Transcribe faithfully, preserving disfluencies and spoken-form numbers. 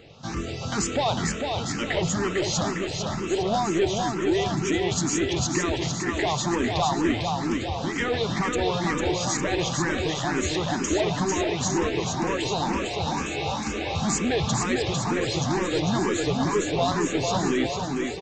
Sparta, Sparta, the country of the sun. With a long history, named geniuses such as Gaudi, Picasso, and Dali. The area of Catalonia hosts the Spanish Grand Prix on a circuit twenty kilometers north of Barcelona. This mid to high-speed course is one of the newest and most modern facilities